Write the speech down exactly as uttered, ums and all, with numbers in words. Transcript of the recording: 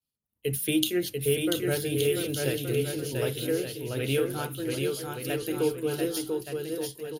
It features it paper presentation sessions, lectures, video conferences, technical quizzes,